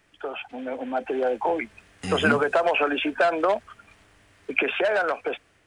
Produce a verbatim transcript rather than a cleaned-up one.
en, en materia de COVID. Entonces uh-huh. lo que estamos solicitando es que se hagan los